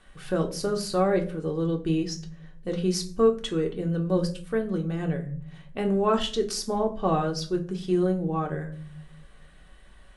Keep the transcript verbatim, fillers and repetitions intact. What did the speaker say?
who felt so sorry for the little beast that he spoke to it in the most friendly manner, and washed its small paws with the healing water.